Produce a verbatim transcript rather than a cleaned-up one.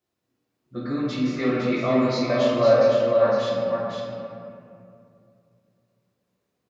Bagunji Theology only specialized in Marxian.